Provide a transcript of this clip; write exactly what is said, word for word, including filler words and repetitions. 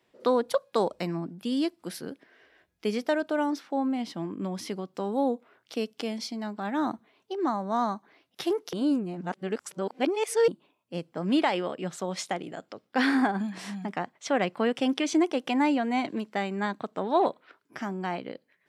とちょっとあの ディーエックス デジタルトランスフォーメーションの仕事を経験しながら、今は研究員ねバトルクス動画にえっと、未来を予想したりだとか、うんうん、なんか将来こういう研究しなきゃいけないよねみたいなことを考える